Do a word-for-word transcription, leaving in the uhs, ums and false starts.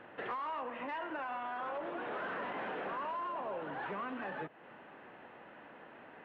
Oh, hello. Oh, John has a...